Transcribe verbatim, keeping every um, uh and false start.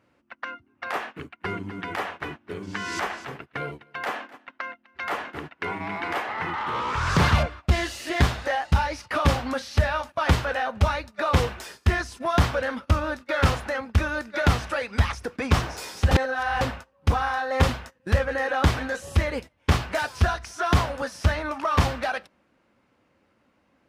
This is that ice cold Michelle fight for that white gold. This one for them hood girls, them good girls, straight masterpieces. Stay alive, wildin', living it up in the city. Got Chuck's on with Saint Laurent, got a